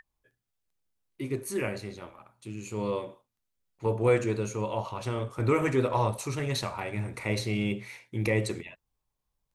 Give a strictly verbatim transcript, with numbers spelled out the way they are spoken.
一个自然现象吧，就是说我不会觉得说哦，好像很多人会觉得哦，出生一个小孩应该很开心，应该怎么样？